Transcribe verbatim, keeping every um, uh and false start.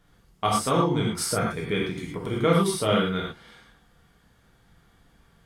оставленными, кстати, опять-таки, по приказу Сталина,